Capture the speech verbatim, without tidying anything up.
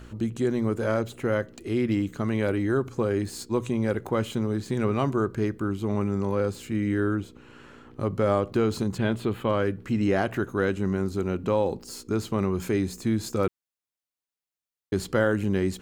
beginning with abstract eighty, coming out of your place, looking at a question we've seen a number of papers on in the last few years about dose-intensified pediatric regimens in adults. This one of a phase two study, asparaginase